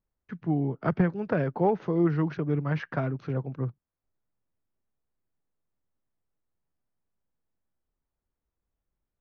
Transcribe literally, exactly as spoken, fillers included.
Tipo, a pergunta é, qual foi o jogo de tabuleiro mais caro que você já comprou?